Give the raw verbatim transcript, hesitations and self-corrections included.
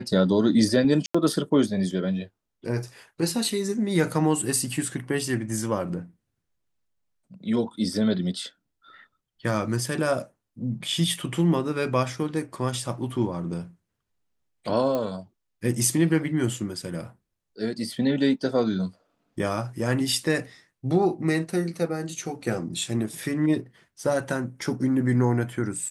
ya doğru. İzleyenlerin çoğu da sırf o yüzden izliyor bence. Evet. Mesela şey izledin mi? Yakamoz S iki yüz kırk beş diye bir dizi vardı. Yok, izlemedim hiç. Ya mesela hiç tutulmadı ve başrolde Kıvanç Tatlıtuğ vardı. Aa, Evet, ismini bile bilmiyorsun mesela. evet, ismini bile ilk defa duydum. Ya yani işte bu mentalite bence çok yanlış. Hani filmi zaten çok ünlü birini oynatıyoruz.